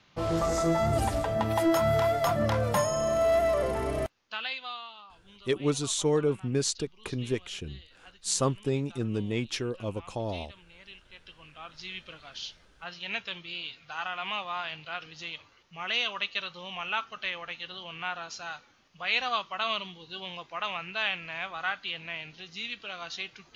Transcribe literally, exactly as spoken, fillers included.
It was a sort of mystic conviction, something in the nature of a call.